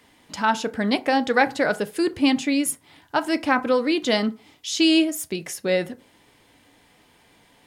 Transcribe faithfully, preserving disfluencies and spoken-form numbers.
Tasha Pernicka, director of the food pantries of the Capital Region, she speaks with